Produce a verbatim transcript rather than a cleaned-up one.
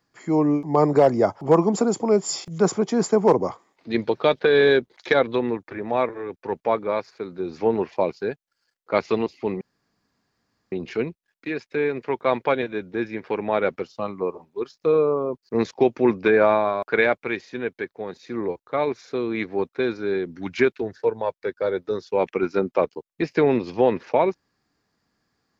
fiul Mangalia. Vă rugăm să ne spuneți despre ce este vorba. Din păcate, chiar domnul primar propagă astfel de zvonuri false, ca să nu spun minciuni. Este într-o campanie de dezinformare a persoanelor în vârstă, în scopul de a crea presiune pe Consiliul Local să îi voteze bugetul în forma pe care dânsul a prezentat-o. Este un zvon fals